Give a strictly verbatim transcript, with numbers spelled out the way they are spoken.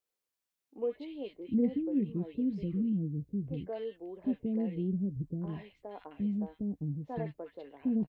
مجھے یہ دیکھ کر بڑی مایوسی ہوئی کہ کل بوڑھا بھکاری آہستہ آہستہ سڑک پر چل رہا